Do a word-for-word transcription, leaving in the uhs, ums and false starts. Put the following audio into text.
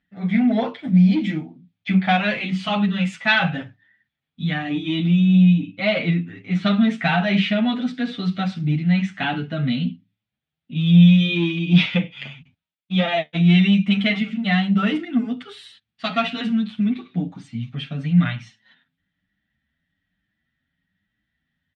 Eu vi um outro vídeo que o cara, ele sobe numa escada e aí ele... É, ele, ele sobe numa escada e chama outras pessoas para subirem na escada também. E... e aí ele tem que adivinhar em dois minutos. Só que eu acho dois minutos muito pouco, assim. A gente pode fazer em mais.